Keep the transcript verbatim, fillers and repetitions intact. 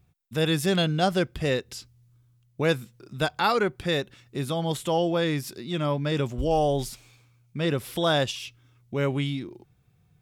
that is in another pit where the outer pit is almost always, you know, made of walls, made of flesh, where we